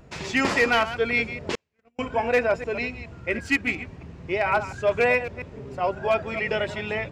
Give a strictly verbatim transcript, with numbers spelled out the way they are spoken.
शिवसेना आसतली, तृणमूल काँग्रेस आसतली, एनसीपी हे आज सगळे साऊथ गोवाकूय लिडर आशिल्ले